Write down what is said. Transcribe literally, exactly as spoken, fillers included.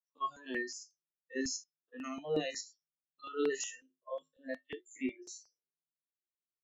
for Harris is the normalized correlation of electric fields.